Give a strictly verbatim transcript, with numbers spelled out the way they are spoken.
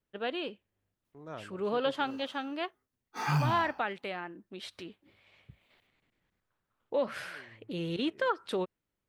বাড়ি না না, শুরু হলো সেটা তো। সঙ্গে সঙ্গে আবার পাল্টে আন মিষ্টি। ওহ, হুম, এই তো বুঝছি। চল।